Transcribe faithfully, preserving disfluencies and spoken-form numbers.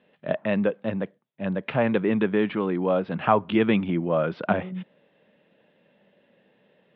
and the, and the and the kind of individual he was and how giving he was. Mm-hmm. I